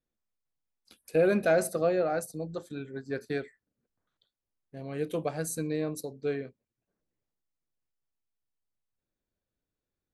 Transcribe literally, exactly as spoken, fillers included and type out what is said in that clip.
تخيل انت عايز تغير، عايز تنظف الرادياتير، يعني ميته بحس ان هي مصدية.